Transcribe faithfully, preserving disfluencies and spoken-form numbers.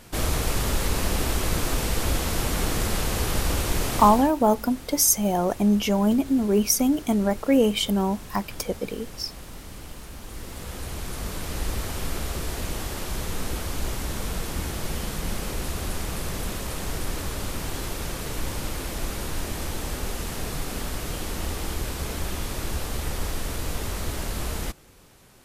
All are welcome to sail and join in racing and recreational activities.